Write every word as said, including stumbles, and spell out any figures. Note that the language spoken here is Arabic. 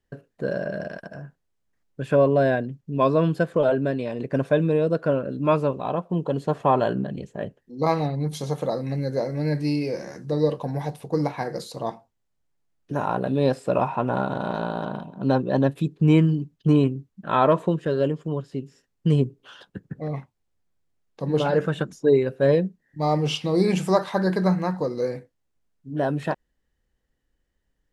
آه، ما شاء الله يعني معظمهم سافروا ألمانيا، يعني اللي كانوا في علم الرياضة كان معظم اللي أعرفهم كانوا سافروا على ألمانيا ساعتها. لا انا نفسي اسافر المانيا دي. المانيا دي الدولة رقم واحد في كل حاجة الصراحة. لا عالمية الصراحة. أنا أنا أنا في اتنين اتنين أعرفهم شغالين في مرسيدس، اتنين اه. طب مش معرفة شخصية، فاهم. ما مش ناويين نشوف لك حاجة كده هناك ولا ايه؟ لا مش